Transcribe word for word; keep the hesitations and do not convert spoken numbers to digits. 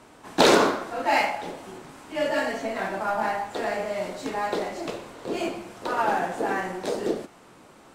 对不对？第二段的前两个八拍，再来一遍，去拉一遍，去，一、二、三、四。